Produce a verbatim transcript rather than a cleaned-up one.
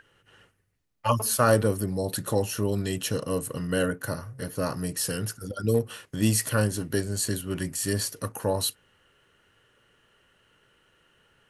outside of the multicultural nature of America, if that makes sense. Because I know these kinds of businesses would exist across